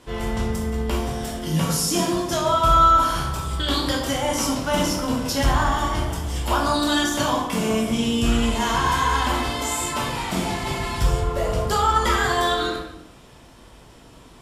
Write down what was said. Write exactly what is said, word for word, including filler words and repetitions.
Lo siento, nunca te supe escuchar cuando más lo querías.